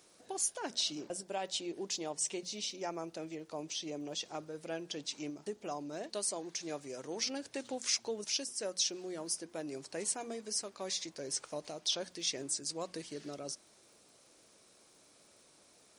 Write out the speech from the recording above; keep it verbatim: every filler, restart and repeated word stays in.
postaci z braci uczniowskiej. Dziś ja mam tę wielką przyjemność, aby wręczyć im dyplomy. To są uczniowie różnych typów szkół. Wszyscy otrzymują stypendium w tej samej wysokości. To jest kwota trzy tysiące złotych jednorazowo.